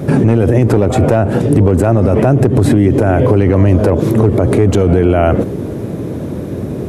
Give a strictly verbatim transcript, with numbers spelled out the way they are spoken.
Nel Trento la città di Bolzano dà tante possibilità a collegamento col parcheggio della